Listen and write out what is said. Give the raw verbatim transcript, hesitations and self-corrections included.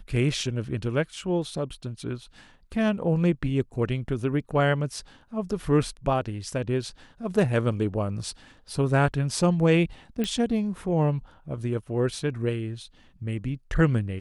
classification of intellectual substances can only be according to the requirements of the first bodies, that is, of the heavenly ones, so that in some way the shedding form of the aforesaid rays may be terminated.